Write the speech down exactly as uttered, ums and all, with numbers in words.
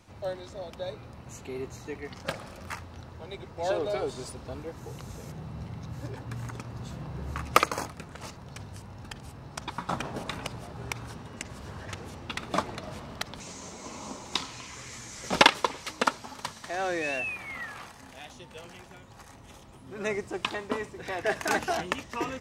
Furnace all day. Skated sticker. My nigga Barlow. So, so is this the Thunder? Hell yeah. That shit don't hang time? The nigga took ten days to catch it.